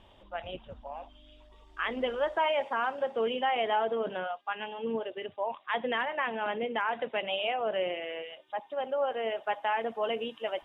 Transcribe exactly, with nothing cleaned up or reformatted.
பண்ணிட்டு இருக்கோம். அந்த விவசாய சார்ந்த தொழிலாக ஏதாவது ஒன்று பண்ணணும்னு ஒரு விருப்பம். அதனால நாங்கள் வந்து இந்த ஆட்டு பண்ணையை ஒரு ஃபஸ்ட்டு வந்து ஒரு பத்து ஆடு போல் வீட்டில் வச்சு